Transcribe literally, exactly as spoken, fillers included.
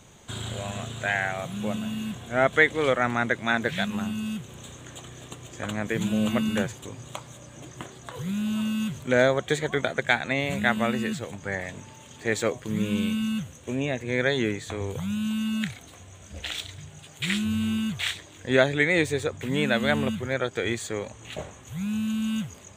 Wong telepon. H P ku lho ra mandek-mandek kan, Mang. Jangan nganti mumet ndasku. Lah wedhus kadung tak tekakne kapal sesuk ben. Sesuk bengi. Bengi akhire ya iso. Ya asline ya sesuk bengi tapi kan mlebune rada iso.